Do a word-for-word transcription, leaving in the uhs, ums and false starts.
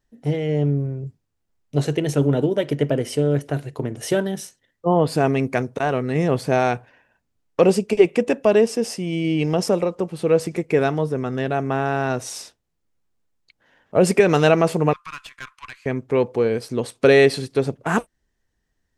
Em, no sé, ¿tienes alguna duda? ¿Qué te pareció estas recomendaciones? No, o sea, me encantaron, ¿eh? O sea, ahora sí que, ¿qué te parece si más al rato, pues ahora sí que quedamos de manera más, ahora sí que de manera más formal para checar, por ejemplo, pues los precios y todo eso? Ah,